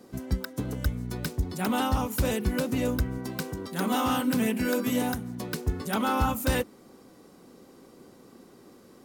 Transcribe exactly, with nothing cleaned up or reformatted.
Jama wa fed rubio. Jama wa no medrobia. Jama wa fed